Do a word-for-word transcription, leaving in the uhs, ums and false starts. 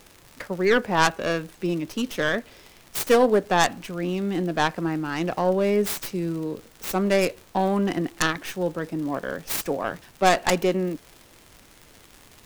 career path of being a teacher, still with that dream in the back of my mind always to someday own an actual brick and mortar store. But I didn't